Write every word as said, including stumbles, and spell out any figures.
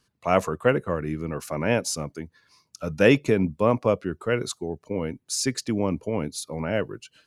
apply for a credit card even, or finance something, uh, they can bump up your credit score point sixty-one points on average.